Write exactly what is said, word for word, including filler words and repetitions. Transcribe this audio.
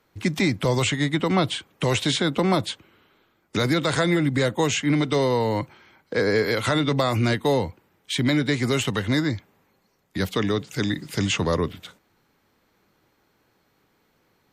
Και τι, το έδωσε και εκεί το μάτς. Το έστησε το μάτς. Δηλαδή όταν χάνει ο Ολυμπιακός, είναι με το. Ε, χάνει τον Παναθηναϊκό, σημαίνει ότι έχει δώσει το παιχνίδι. Γι' αυτό λέω ότι θέλει, θέλει σοβαρότητα.